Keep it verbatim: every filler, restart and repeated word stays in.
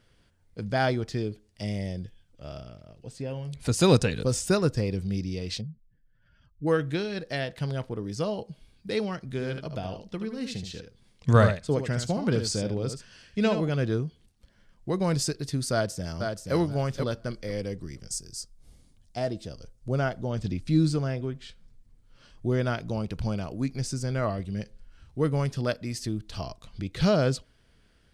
evaluative, and uh, what's the other one? Facilitative. Facilitative mediation were good at coming up with a result. They weren't good, good about, about the relationship. Right. right. So, so what transformative, transformative said was, was, you know, you know what we're going to do? We're going to sit the two sides down, sides down and we're going to let them air their grievances at each other. We're not going to diffuse the language. We're not going to point out weaknesses in their argument. We're going to let these two talk, because